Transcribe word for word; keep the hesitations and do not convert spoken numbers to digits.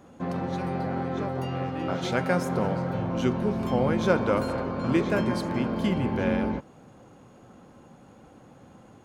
À chaque instant, je comprends et j'adopte l'état d'esprit qui libère